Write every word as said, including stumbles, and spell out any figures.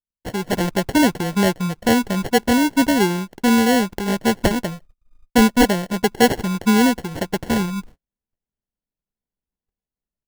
She had the faculty of making the content that many who believed and lived like her father, and other of the Christian community at the time.